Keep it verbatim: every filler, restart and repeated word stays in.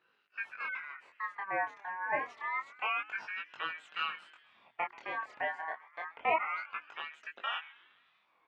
It takes present and past.